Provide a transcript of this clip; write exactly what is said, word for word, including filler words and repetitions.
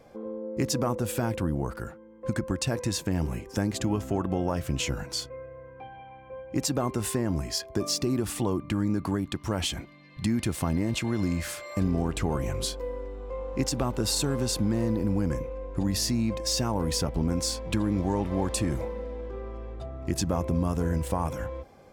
It's about the factory worker who could protect his family thanks to affordable life insurance. It's about the families that stayed afloat during the Great Depression due to financial relief and moratoriums. It's about the service men and women who received salary supplements during World War Two. It's about the mother and father